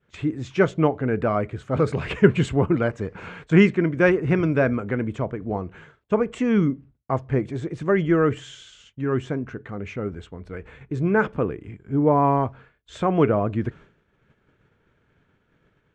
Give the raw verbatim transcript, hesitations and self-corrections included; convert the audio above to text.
it's just not going to die because fellas like him just won't let it. So he's going to be, they, him and them are going to be topic one. Topic two I've picked, is, it's a very Euro, Eurocentric kind of show, this one today, is Napoli, who are, some would argue, the